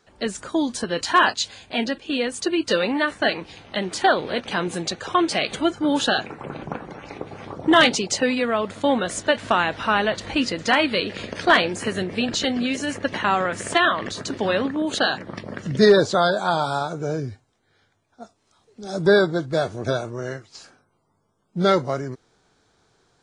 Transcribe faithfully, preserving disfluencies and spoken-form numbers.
is cool to the touch and appears to be doing nothing until it comes into contact with water. ninety-two-year-old former Spitfire pilot Peter Davey claims his invention uses the power of sound to boil water. Yes, I are. They, they're a bit baffled how it works. Nobody